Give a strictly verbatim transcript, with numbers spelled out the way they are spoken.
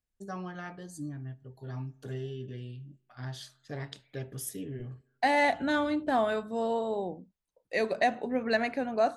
Dar uma olhadazinha, né? Procurar um trailer. Acho, será que é possível? É, não, então, eu vou. Eu, é, o problema é que eu não gosto